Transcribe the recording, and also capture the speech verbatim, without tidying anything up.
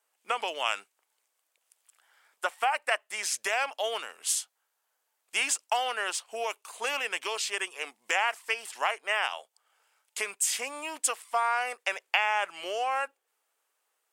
Number one, the fact that these damn owners, these owners who are clearly negotiating in bad faith right now, continue to find and add more